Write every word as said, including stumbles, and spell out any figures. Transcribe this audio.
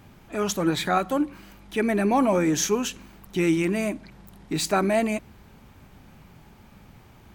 έως των εσχάτων και έμενε μόνο ο Ιησούς και οι γυναίοι ισταμένοι